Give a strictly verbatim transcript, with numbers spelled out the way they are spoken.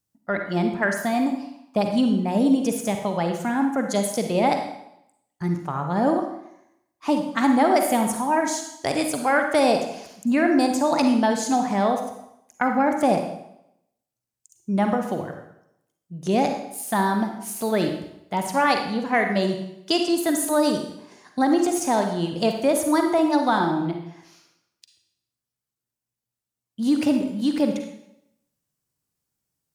or in person that you may need to step away from for just a bit? Unfollow? Hey, I know it sounds harsh, but it's worth it. Your mental and emotional health are worth it. Number four, get some sleep. That's right, you've heard me. Get you some sleep. Let me just tell you, if this one thing alone, you can, you can